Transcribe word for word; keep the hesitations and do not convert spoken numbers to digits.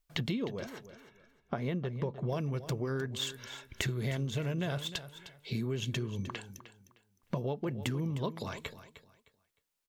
to deal with. I ended book one with the words, "Two hens in a nest, he was doomed." But what would doom look like?